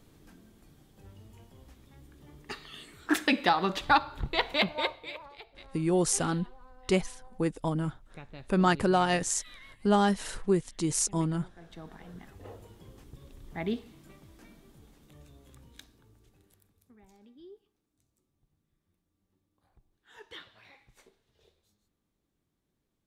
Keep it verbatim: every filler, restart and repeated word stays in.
It's like Donald Trump. For your son, death with honour. For Mike Elias, life with dishonour. Like Joe Biden now. Ready? Ready? That worked.